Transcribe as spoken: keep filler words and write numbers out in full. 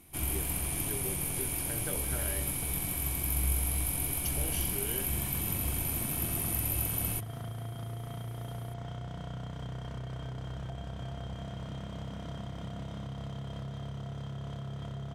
就我就在我看来，充实。